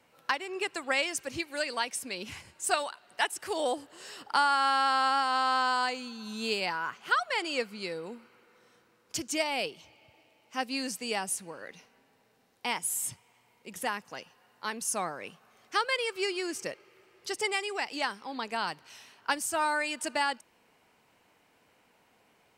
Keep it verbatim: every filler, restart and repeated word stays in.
I didn't get the raise, but he really likes me. So that's cool. Uh, yeah. How many of you today have used the S word? S. Exactly. I'm sorry. How many of you used it? Just in any way? Yeah. Oh, my God. I'm sorry. It's a bad